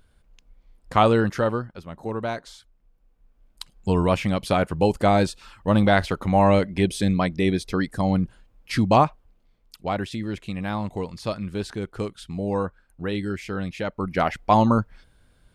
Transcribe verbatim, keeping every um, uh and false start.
Kyler and Trevor as my quarterbacks. A little rushing upside for both guys. Running backs are Kamara, Gibson, Mike Davis, Tariq Cohen, Chuba. Wide receivers, Keenan Allen, Cortland Sutton, Visca, Cooks, Moore, Rager, Sterling Shepard, Josh Palmer.